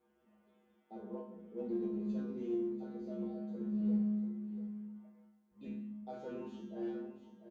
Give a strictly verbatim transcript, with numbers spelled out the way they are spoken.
wanda daga can ne aka samu a tarbiyyar. Duk asalinsu ɗaya.